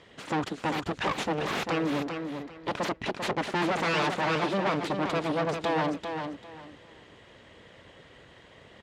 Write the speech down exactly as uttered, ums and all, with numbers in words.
thought of being perpetually stolen. It was a picture before his eyes wherever he went and whatever he was doing.